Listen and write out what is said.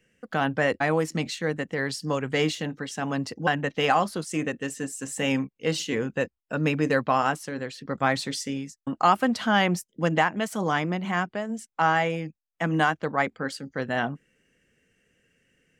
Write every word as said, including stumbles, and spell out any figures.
work on, but I always make sure that there's motivation for someone to, one, that they also see that this is the same issue that uh, maybe their boss or their supervisor sees. Oftentimes when that misalignment happens, I am not the right person for them.